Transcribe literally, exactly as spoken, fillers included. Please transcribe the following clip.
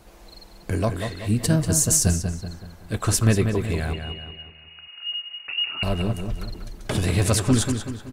Block Heater? Was ist das denn? Äh, Kosmetik, okay, ja. Schade. Ich hätte was Cooles.